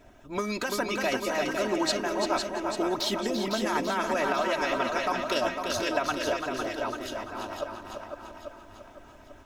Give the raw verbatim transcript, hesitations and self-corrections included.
มึงก็สนิทไก่ใจมึงก็รู้ใช่ไหมว่าแบบกูคิดเรื่องนี้มานานมากเลยแล้วยังไงมันก็ต้องเกิดขึ้นแล้วมันเกิดขึ้นแล้ว